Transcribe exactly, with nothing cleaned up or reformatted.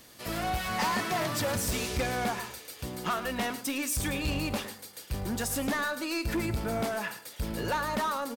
Adventure seeker on an empty street, just an alley creeper, light on